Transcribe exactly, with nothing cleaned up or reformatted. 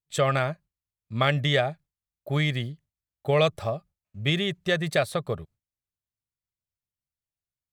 ଚଣା, ମାଣ୍ଡିଆ, କୁଇରି, କୋଳଥ, ବିରି ଇତ୍ୟାଦି ଚାଷ କରୁ ।